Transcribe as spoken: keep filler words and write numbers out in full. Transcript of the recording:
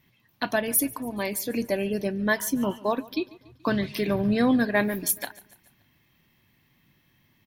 Aparece como maestro literario de Máximo Gorki, con el que lo unió una gran amistad.